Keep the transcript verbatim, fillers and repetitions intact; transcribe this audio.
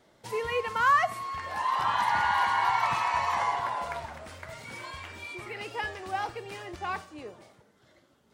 Si Leigh DeMoss. She's going to come and welcome you and talk to you.